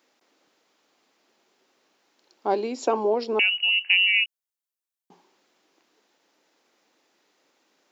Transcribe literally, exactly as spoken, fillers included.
алиса можно